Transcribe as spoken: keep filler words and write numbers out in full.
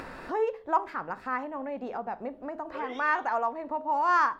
เฮ้ยลองถามราคาให้น้องหน่อยดีเอาแบบไม่ไม่ต้องแพงมากแต่เอาร้องเพลงเพราะๆอ่ะ